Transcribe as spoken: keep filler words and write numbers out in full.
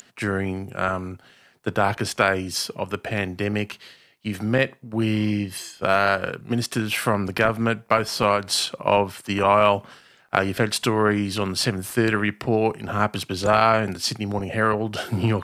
during um, the darkest days of the pandemic. You've met with uh, ministers from the government, both sides of the aisle. Uh, you've had stories on the seven thirty report, in Harper's Bazaar, in the Sydney Morning Herald, New York